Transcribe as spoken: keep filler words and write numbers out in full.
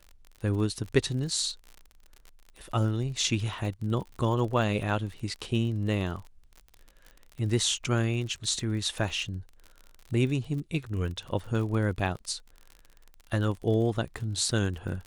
There was the bitterness. If only she had not gone away out of his ken now, in this strange, mysterious fashion, leaving him ignorant of her whereabouts, and of all that concerned her.